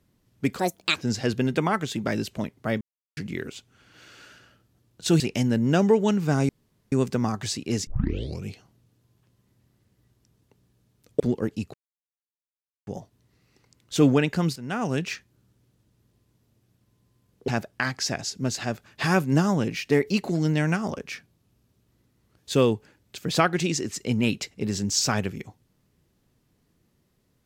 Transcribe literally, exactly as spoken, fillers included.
because Athens has been a democracy by this point, by one hundred years. So, and the number one value of democracy is equality. Or equal. So when it comes to knowledge, have access, must have, have knowledge. They're equal in their knowledge. So for Socrates, it's innate. It is inside of you.